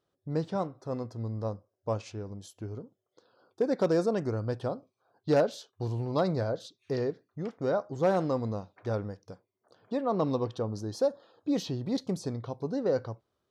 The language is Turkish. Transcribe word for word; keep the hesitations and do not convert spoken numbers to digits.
mekan tanıtımından başlayalım istiyorum. T D K'da yazana göre mekan, yer, bulunan yer, ev, yurt veya uzay anlamına gelmekte. Yerin anlamına bakacağımızda ise bir şeyi bir kimsenin kapladığı veya kap